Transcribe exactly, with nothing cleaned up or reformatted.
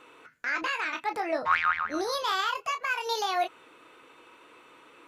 അതാ നടക്കത്തുള്ളൂ. നീ നേരത്തെ പറഞ്ഞില്ലേ